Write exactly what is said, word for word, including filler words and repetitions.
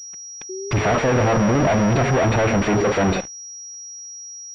Die Fahrzeuge haben nun einen Mieterfuhranteil von zehn Prozent.